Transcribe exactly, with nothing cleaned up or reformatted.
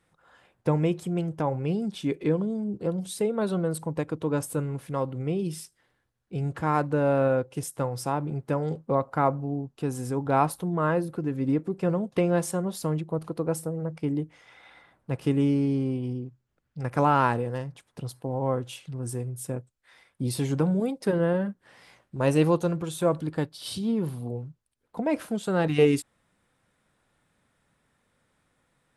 Então, meio que mentalmente, eu não, eu não sei mais ou menos quanto é que eu tô gastando no final do mês em cada questão, sabe? Então, eu acabo que às vezes eu gasto mais do que eu deveria porque eu não tenho essa noção de quanto que eu tô gastando naquele, naquele, naquela área, né? Tipo, transporte, lazer, etcétera. E isso ajuda muito, né? Mas aí, voltando pro seu aplicativo, como é que funcionaria isso?